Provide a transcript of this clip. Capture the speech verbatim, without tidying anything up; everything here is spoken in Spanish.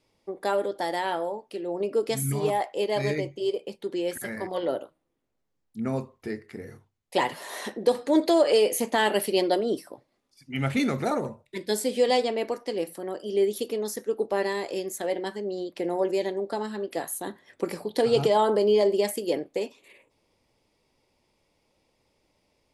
un cabro tarao que lo único que hacía No era te repetir estupideces como creo, loro. no te creo. Claro, dos puntos, eh, se estaba refiriendo a mi hijo. Me imagino, claro. Entonces yo la llamé por teléfono y le dije que no se preocupara en saber más de mí, que no volviera nunca más a mi casa, porque justo había Ajá. quedado en venir al día siguiente.